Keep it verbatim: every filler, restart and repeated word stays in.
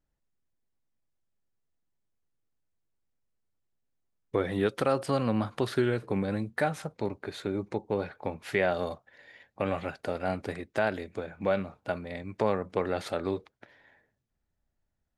Pues yo trato en lo más posible de comer en casa porque soy un poco desconfiado con los restaurantes y tal, y pues bueno, también por, por la salud.